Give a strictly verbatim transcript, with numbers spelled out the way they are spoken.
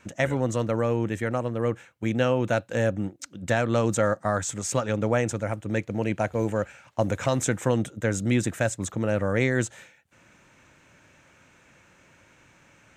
Everyone's on the road. If you're not on the road, we know that um, downloads are, are sort of slightly on the wane, so they're having to make the money back over on the concert front. There's music festivals coming out our ears.